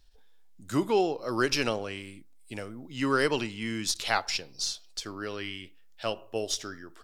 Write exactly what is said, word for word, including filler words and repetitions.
Google originally, you know, you were able to use captions to really help bolster your